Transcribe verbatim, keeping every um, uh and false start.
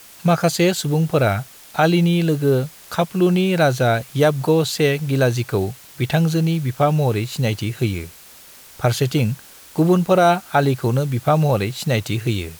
माखासे सुबुंफोरा आलीनि लोगो खापलूनि राजा याबगो शे गिलाजीखौ बिथांजोनि बिफा महरै सिनायथि होयो, फारसेथिं गुबुनफोरा आलीखौनो बिफा महरै सिनायथि होयो।